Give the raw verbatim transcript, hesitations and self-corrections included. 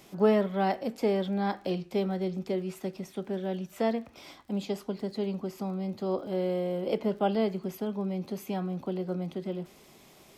Guerra eterna è il tema dell'intervista che sto per realizzare. Amici ascoltatori, in questo momento eh, e per parlare di questo argomento siamo in collegamento telefonico.